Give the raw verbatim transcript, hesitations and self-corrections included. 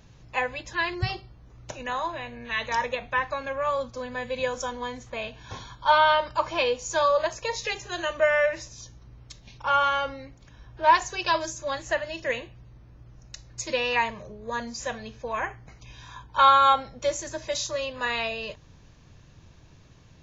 every time they, you know, and I gotta get back on the roll of doing my videos on Wednesday. Um, okay, so let's get straight to the numbers. Um, last week I was one seventy-three. Today I'm one seventy-four. Um, this is officially my